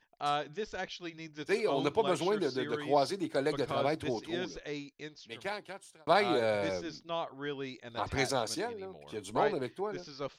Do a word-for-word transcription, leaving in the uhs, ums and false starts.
Uh, this actually needs its own on n'a pas besoin de, de, de croiser des collègues de travail trop trop. Mais quand, quand tu travailles uh, uh, this is not really an en présentiel, là, qu'il y a du monde right? avec toi, this là, is a